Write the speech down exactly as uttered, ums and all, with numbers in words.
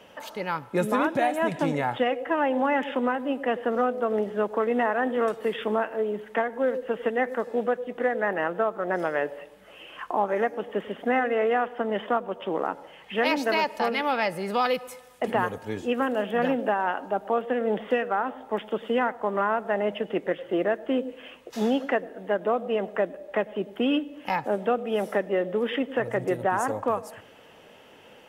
Jel ste vi pesnikinja? Ja sam čekala i moja šumadinka, sam rodom iz okoline Aranđelovca i iz Kragujevca, se nekako ubaci pre mene, ali dobro, nema veze. Lepo ste se smijali, a ja sam je slabo čula. E, šteta, nema veze, izvolite. Da, Ivana, želim da pozdravim sve vas, pošto si jako mlada, neću ti persirati. Nikad da dobijem kad si ti, dobijem kad je Dušica, kad je Darko.